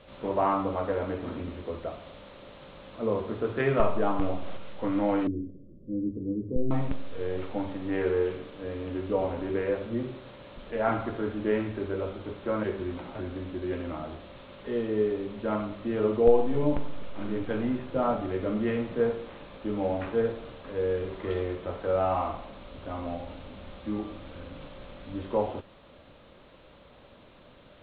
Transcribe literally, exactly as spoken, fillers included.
provando magari a mettersi in difficoltà. Allora, questa sera abbiamo con noi Enrico Morricone, eh, consigliere eh, in Regione dei Verdi e anche presidente dell'Associazione per i diritti degli animali, e Giampiero Godio, ambientalista di Lega Ambiente Piemonte, eh, che tratterà, diciamo, più eh, il discorso